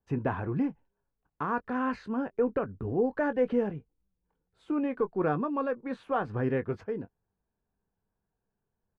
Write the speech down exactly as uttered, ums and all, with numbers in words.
चिन्ताहरूले आकाशमा एउटा ढोका देखे अरे। सुनेको कुरामा मलाई विश्वास भइरहेको छैन।